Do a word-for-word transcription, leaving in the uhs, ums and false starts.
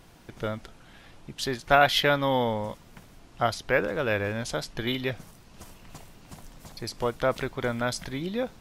tanto. E pra você estar achando as pedras, galera, é nessas trilhas. Vocês podem estar procurando nas trilhas